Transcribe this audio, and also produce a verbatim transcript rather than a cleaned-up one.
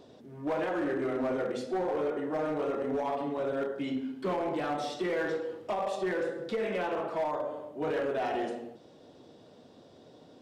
whatever you're doing, whether it be sport, whether it be running, whether it be walking, whether it be going downstairs, upstairs, getting out of a car, whatever that is.